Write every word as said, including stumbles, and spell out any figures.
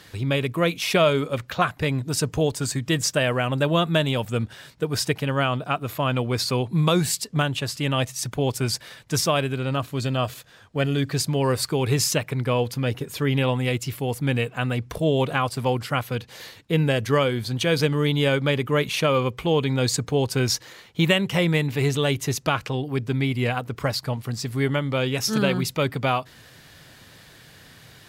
He made a great show of clapping the supporters who did stay around, and there weren't many of them that were sticking around at the final whistle. Most Manchester United supporters decided that enough was enough when Lucas Moura scored his second goal to make it three nil on the eighty-fourth minute, and they poured out of Old Trafford in their droves. And Jose Mourinho made a great show of applauding those supporters. He then came in for his latest battle with the media at the press conference. If we remember yesterday, mm. we spoke about